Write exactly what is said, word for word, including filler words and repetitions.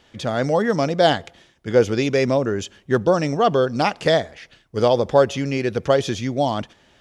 time or your money back. Because with eBay Motors, you're burning rubber, not cash. With all the parts you need at the prices you want,